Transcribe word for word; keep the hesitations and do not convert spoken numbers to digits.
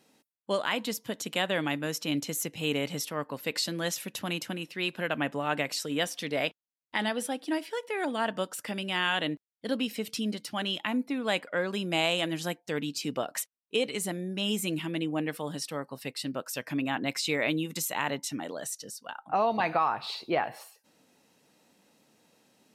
Well, I just put together my most anticipated historical fiction list for twenty twenty-three, put it on my blog actually yesterday. And I was like, you know, I feel like there are a lot of books coming out and it'll be fifteen to twenty. I'm through like early May and there's like thirty-two books. It is amazing how many wonderful historical fiction books are coming out next year. And you've just added to my list as well. Oh my gosh. Yes.